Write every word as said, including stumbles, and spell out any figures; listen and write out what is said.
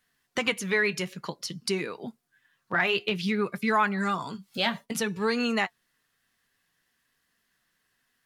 that gets very difficult to do, right? If you, if you're on your own. Yeah. And so bringing that